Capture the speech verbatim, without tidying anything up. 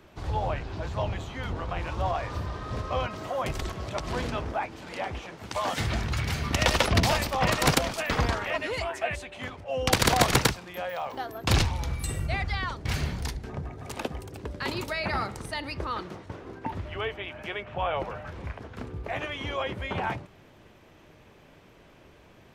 deploy as long as you remain alive. Earn points to bring them back to the action faster. Execute all targets in the A O. They're down. I need radar. Send recon. U A V beginning flyover. Enemy U A V active.